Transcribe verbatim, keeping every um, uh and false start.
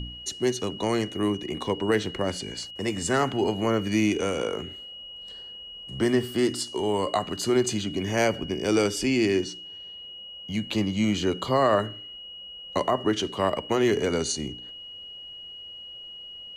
expense of going through the incorporation process. An example of one of the uh, benefits or opportunities you can have with an L L C is you can use your car or operate your car up under your L L C.